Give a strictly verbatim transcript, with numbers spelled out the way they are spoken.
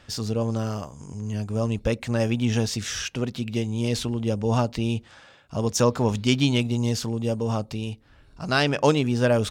sú zrovna nejak veľmi pekné. Vidíš, že si v štvrti, kde nie sú ľudia bohatí, alebo celkovo v dedine, kde nie sú ľudia bohatí. A najmä oni vyzerajú